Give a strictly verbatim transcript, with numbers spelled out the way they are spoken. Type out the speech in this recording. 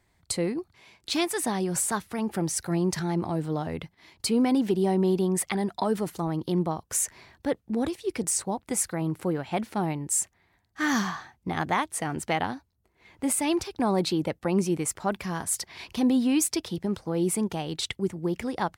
Two, chances are you're suffering from screen time overload, too many video meetings and an overflowing inbox. But what if you could swap the screen for your headphones? Ah, now that sounds better. The same technology that brings you this podcast can be used to keep employees engaged with weekly updates